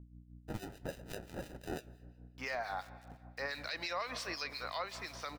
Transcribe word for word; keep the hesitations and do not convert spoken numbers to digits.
Yeah, and I mean, obviously, like obviously, in some